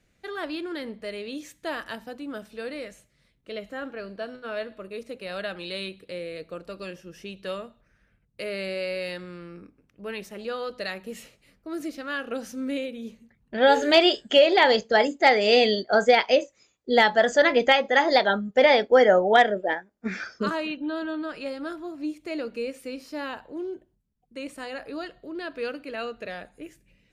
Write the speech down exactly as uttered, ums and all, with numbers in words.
La vi en una entrevista a Fátima Flores que le estaban preguntando, a ver, porque viste que ahora Milei eh, cortó con el Yuyito. Eh, bueno, y salió otra, que es, ¿cómo se llama? Rosemary. Rosemary, que es la vestuarista de él, o sea, es la persona que está detrás de la campera de cuero, guarda. Ay, no, no, no. Y además vos viste lo que es ella, un desagrado, igual una peor que la otra. Es